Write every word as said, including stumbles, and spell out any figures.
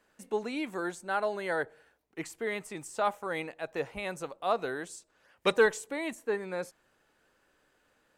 These believers not only are experiencing suffering at the hands of others, but they're experiencing this